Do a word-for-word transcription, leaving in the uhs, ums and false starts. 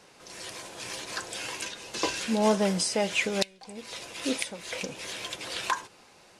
more than saturated. It's okay.